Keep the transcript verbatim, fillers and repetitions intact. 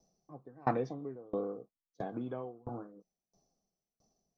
Học tiếng Hàn đấy xong bây giờ chả đi đâu, xong rồi